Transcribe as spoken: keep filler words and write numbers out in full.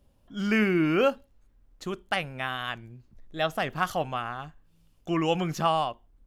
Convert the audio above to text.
หรือชุดแต่งงานแล้วใส่ผ้าขาวม้ากูรู้ว่ามึงชอบ